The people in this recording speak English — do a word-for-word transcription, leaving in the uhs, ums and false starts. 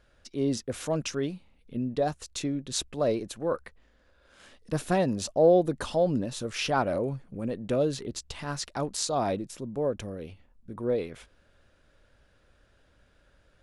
is effrontery in death to display its work. It offends all the calmness of shadow when it does its task outside its laboratory, the grave.